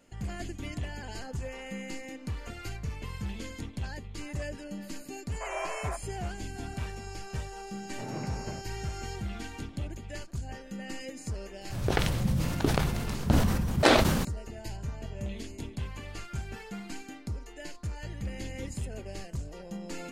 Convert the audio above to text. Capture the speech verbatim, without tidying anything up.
ad bilaabeen ad tiradu fogayso murda qallaysora